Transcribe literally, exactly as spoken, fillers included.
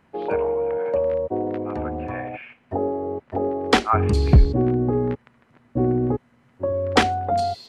Settle that. Upper cash. I